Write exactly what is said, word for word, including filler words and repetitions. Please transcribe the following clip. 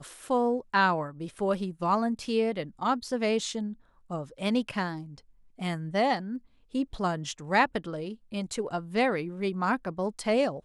a full hour before he volunteered an observation of any kind, and then he plunged rapidly into a very remarkable tale.